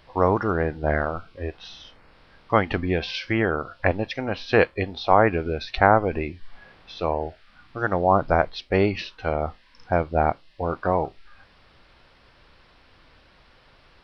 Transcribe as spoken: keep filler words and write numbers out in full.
rotor in there. It's going to be a sphere, and it's going to sit inside of this cavity. So we're going to want that space to have that work out.